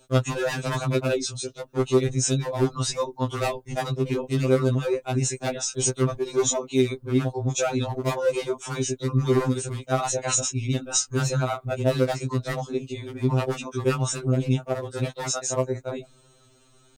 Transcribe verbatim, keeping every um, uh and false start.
mantiene la trabaja en Valparaíso, ¿cierto? Porque este incendio aún no ha sido controlado y tanto que en alrededor de nueve a diez hectáreas. El sector más peligroso que vivimos con mucha y nos ocupamos de ello fue el sector número uno que se proyectaba hacia casas y viviendas. Gracias a maquinaria local que encontramos y que le pedimos apoyo, logramos hacer una línea para contener toda esa, esa parte que está ahí.